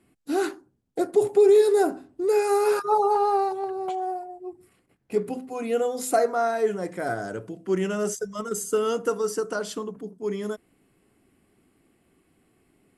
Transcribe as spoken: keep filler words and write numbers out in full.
Ah, é purpurina! Não! Porque purpurina não sai mais, né, cara? Purpurina na Semana Santa, você tá achando purpurina.